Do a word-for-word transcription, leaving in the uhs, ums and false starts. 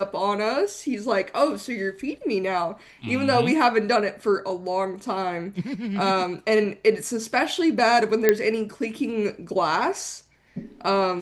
up on us. He's like, oh, so you're feeding me now, even mm-hmm. though we haven't done it for a long time. um, and it's especially bad when there's any clinking glass. Um,